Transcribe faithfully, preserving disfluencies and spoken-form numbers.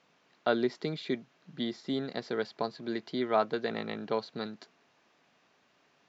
A listing should be seen as A responsibility rather than an endorsement